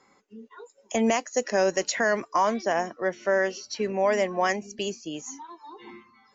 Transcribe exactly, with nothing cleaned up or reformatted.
In Mexico, the term "onza" refers to more than one species.